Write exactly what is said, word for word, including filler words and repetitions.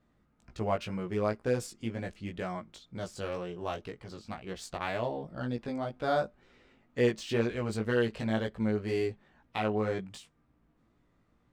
to watch a movie like this, even if you don't necessarily like it because it's not your style or anything like that. It's just, it was a very kinetic movie. I would